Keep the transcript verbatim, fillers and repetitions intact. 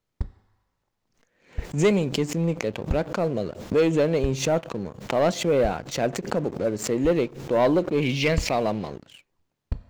Zemin kesinlikle toprak kalmalı ve üzerine inşaat kumu, talaş veya çeltik kabukları serilerek doğallık ve hijyen sağlanmalıdır.